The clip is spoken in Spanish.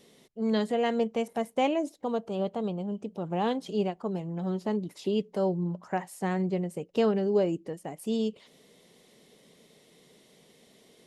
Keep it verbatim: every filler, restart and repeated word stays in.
No solamente es pasteles, como te digo, también es un tipo brunch, ir a comernos un sanduchito, un croissant, yo no sé qué, unos huevitos así.